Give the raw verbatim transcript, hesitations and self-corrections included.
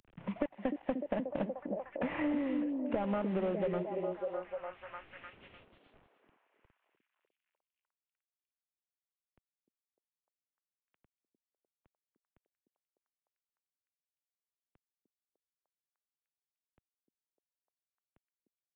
Tamamdır o zaman.